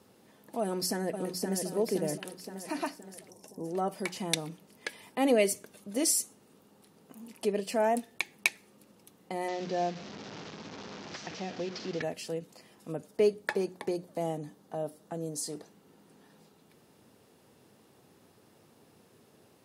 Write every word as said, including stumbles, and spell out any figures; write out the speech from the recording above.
Oh, I almost sounded like Missus Volpe there. Love her channel. Anyways, this, give it a try. And uh, I can't wait to eat it, actually. I'm a big, big, big fan of onion soup.